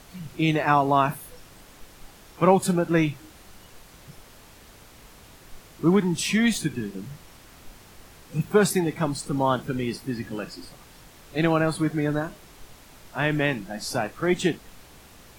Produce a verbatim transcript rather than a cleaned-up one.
in our life. But ultimately, we wouldn't choose to do them. The first thing that comes to mind for me is physical exercise. Anyone else with me on that? Amen, they say. Preach it.